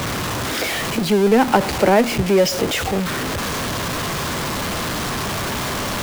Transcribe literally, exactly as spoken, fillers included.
Юля, отправь весточку.